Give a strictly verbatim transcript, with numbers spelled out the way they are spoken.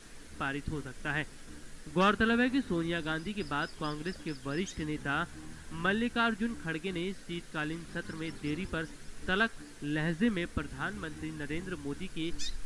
पारित हो सकता है। गौरतलब है कि सोनिया गांधी के बाद कांग्रेस के वरिष्ठ नेता मल्लिकार्जुन खड़गे ने शीतकालीन सत्र में देरी पर तल्ख लहजे में प्रधानमंत्री नरेंद्र मोदी के